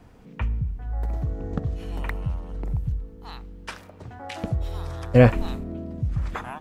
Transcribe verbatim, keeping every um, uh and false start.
Đây này.